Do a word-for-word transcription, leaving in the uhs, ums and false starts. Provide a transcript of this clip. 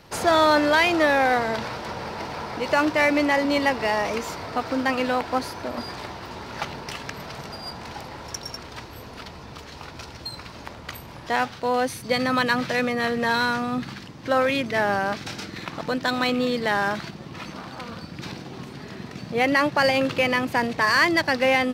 Sunliner. Dito ang terminal nila, guys. Papuntang Ilocos to. Tapos, dyan naman ang terminal ng Florida. Papuntang Maynila. Yan ang palengke ng Santa Ana, Cagayan.